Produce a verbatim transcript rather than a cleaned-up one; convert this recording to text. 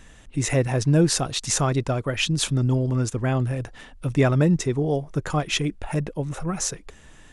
His head has no such decided digressions from the normal as the round head of the Alimentive or the kite-shaped head of the Thoracic.